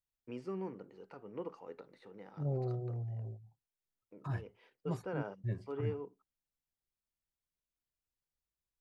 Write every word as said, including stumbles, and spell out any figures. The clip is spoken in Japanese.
水を飲んだんですよ。多分喉乾いたんでしょうね。あ、暑かったので。おー、はい。で、そまあ、したら、そうですね。はい。それを、